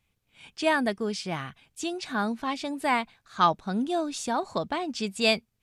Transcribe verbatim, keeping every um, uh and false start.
这样的故事啊，经常发生在好朋友、小伙伴之间，